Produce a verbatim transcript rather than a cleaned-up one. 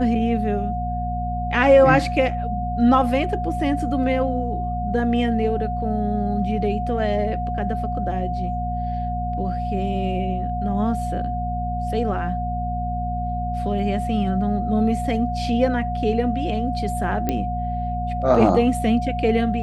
horrível. Ah, eu acho que é noventa por cento do meu, da minha neura com direito é por causa da faculdade. Porque, nossa, sei lá. Foi assim, eu não, não me sentia naquele ambiente, sabe? Tipo, Aham. pertencente àquele ambiente.